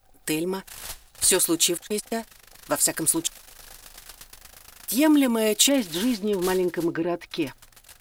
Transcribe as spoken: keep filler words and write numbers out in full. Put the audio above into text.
Тельма, все случившееся, во всяком случае, отъемлемая часть жизни в маленьком городке.